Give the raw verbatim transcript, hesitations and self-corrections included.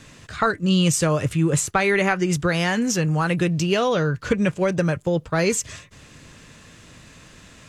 McCartney. So if you aspire to have these brands and want a good deal or couldn't afford them at full price,